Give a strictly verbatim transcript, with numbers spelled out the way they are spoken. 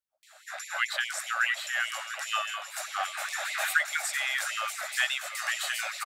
which is the ratio of uh, frequency of any information